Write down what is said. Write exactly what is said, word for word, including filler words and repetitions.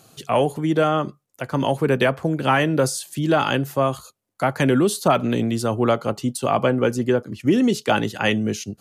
auch wieder, da kam auch wieder der Punkt rein, dass viele einfach gar keine Lust hatten, in dieser Holakratie zu arbeiten, weil sie gesagt haben, ich will mich gar nicht einmischen.